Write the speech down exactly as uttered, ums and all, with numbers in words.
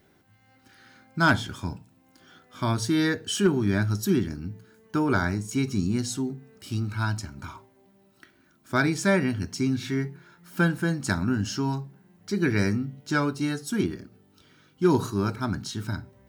那时候，好些税务员和罪人都来接近耶稣，听他讲道。法利赛人和经师纷纷讲论说，这个人交接罪人，又和他们吃饭。